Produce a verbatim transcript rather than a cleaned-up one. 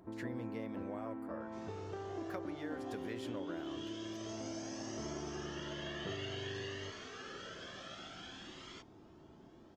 Streaming game and wildcard. A couple years divisional round.